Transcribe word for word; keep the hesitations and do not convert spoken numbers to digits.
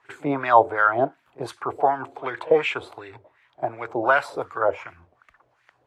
female variant is performed flirtatiously and with less aggression.